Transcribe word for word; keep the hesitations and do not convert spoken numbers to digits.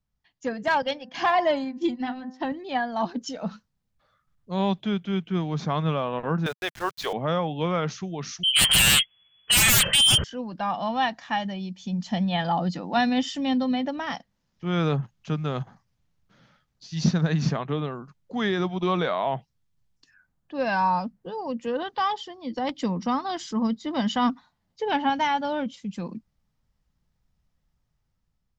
酒窖给你开了一瓶他们陈年老酒。哦，对对对，我想起来了，而且那瓶酒还要额外收我十十五刀，额外开的一瓶陈年老酒，外面市面都没得卖。对的，真的，现在一想，真的是贵的不得了。对啊，所以我觉得当时你在酒庄的时候，基本上基本上大家都是去酒